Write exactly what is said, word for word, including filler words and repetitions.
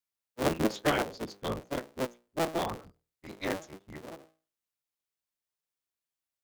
One describes his conflict with Ravana, the anti-hero.